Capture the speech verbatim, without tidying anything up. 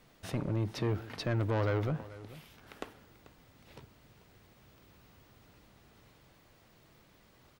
I think we need to turn the board over.